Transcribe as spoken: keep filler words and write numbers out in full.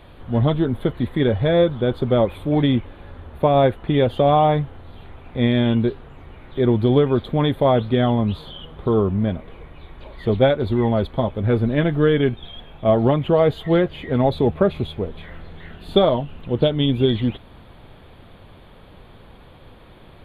one hundred fifty feet ahead, that's about forty-five P S I, and it'll deliver twenty-five gallons per minute. So that is a real nice pump. It has an integrated uh, run dry switch and also a pressure switch. So what that means is you